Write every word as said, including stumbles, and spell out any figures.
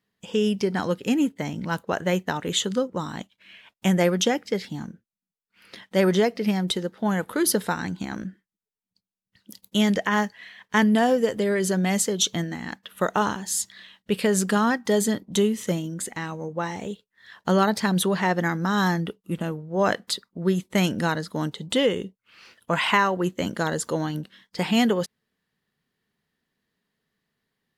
he did not look anything like what they thought he should look like, and they rejected him. They rejected him to the point of crucifying him. And I, I know that there is a message in that for us, because God doesn't do things our way. A lot of times we'll have in our mind, you know, what we think God is going to do, or how we think God is going to handle us.